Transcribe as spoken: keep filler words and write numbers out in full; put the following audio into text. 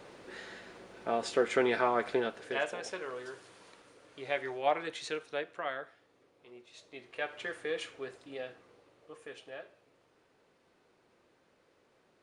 I'll start showing you how I clean out the fish bowl. As I said earlier, you have your water that you set up the night prior, and you just need to capture your fish with the uh, little fish net.